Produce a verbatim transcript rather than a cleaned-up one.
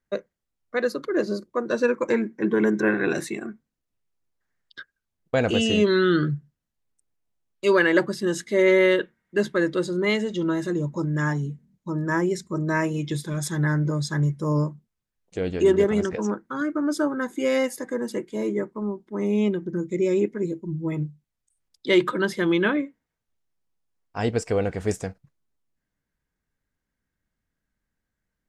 Eh, Pero eso por eso es cuando hacer el, el, el duelo entre relación. Bueno, pues Y, sí. mm, y bueno, y la cuestión es que después de todos esos meses yo no había salido con nadie. Con nadie es con nadie. Yo estaba sanando, sané todo. Yo, yo, Y yo, un yo día me dijeron conocí eso. como, ay, vamos a una fiesta, que no sé qué. Y yo como, bueno, pues no quería ir, pero dije como, bueno. Y ahí conocí a mi novio. Ay, pues qué bueno que fuiste.